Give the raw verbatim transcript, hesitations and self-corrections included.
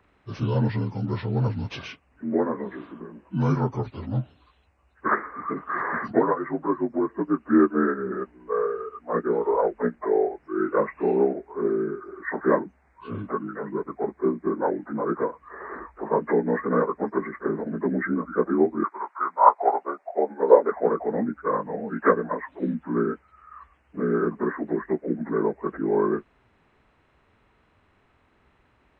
de Ciudadanos en el Congreso. Buenas noches. Buenas noches, presidente. No hay recortes, ¿no? Bueno, es un presupuesto que tiene eh, mayor aumento de gasto eh, social sí. en términos de recortes de la última década. Por tanto, no es que no haya recortes, es que es un aumento muy significativo que yo creo que va acorde con la mejora económica, ¿no? Y que además cumple, eh, el presupuesto cumple el objetivo de